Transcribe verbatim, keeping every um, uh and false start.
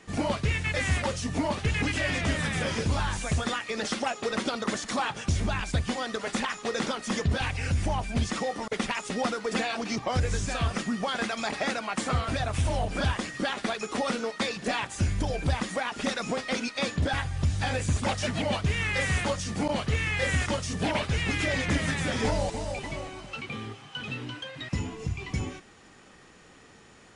want. This is what you want. We came to give it to you. Blast like my lightning and strike with a thunderous clap. Smash like you're under attack with a gun to your back. Far from these corporate cats, water it down when you heard of the sound. Rewinded, I'm ahead of my time. Better fall back, back like recording on A D A X. Throw back rap here to bring eighty-eight back. And this is what you want. This is what you want. This is what you want. We came to give it to you.